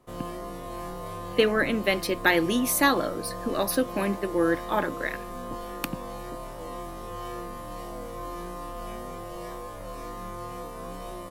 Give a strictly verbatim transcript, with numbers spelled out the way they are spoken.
They were invented by Lee Sallows, who also coined the word autogram.